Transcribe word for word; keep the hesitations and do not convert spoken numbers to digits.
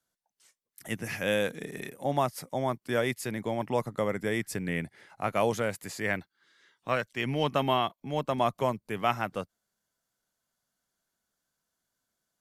Et, äh, omat, omat ja itse, niin kuin omat luokkakaverit ja itse, niin aika useasti siihen laitettiin muutama, muutama kontti vähän tot,